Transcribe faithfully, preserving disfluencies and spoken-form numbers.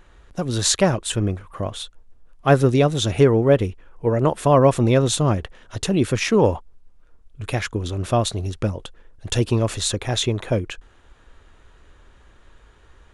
That was a scout swimming across. Either the others are here already, or are not far off on the other side. I tell you for sure. Lukashka was unfastening his belt and taking off his Circassian coat.